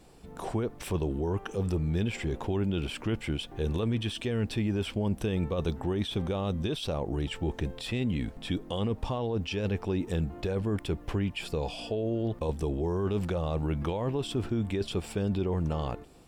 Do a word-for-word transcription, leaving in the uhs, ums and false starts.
equipped for the work of the ministry according to the scriptures. And let me just guarantee you this one thing: by the grace of God, this outreach will continue to unapologetically endeavor to preach the whole of the Word of God, regardless of who gets offended or not.